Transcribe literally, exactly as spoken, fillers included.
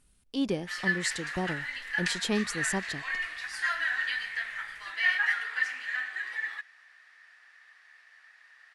Edith understood better, and she changed the subject.